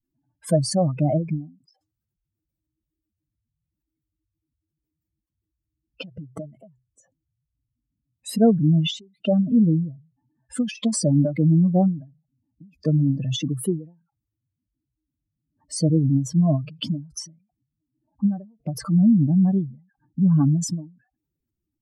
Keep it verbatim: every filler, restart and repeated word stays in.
for so get ignorant. Kapitel ett. Frognerkyrkan i Lien, första söndagen i november nittonhundratjugofyra. Serines mage knöt sig. Hon hade hoppats komma undan Maria, Johannes mor.